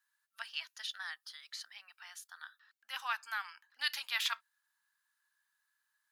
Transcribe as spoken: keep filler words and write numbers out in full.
Vad heter sån här tyg som hänger på hästarna? Det har ett namn. Nu tänker jag...